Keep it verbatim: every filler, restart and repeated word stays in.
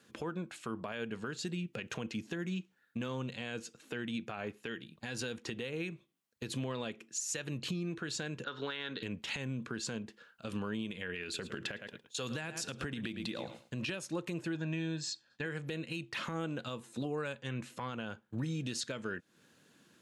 important for biodiversity by twenty thirty, known as thirty by thirty. As of today, it's more like seventeen percent of land and ten percent of marine areas are protected. So that's a pretty big deal. And just looking through the news, there have been a ton of flora and fauna rediscovered.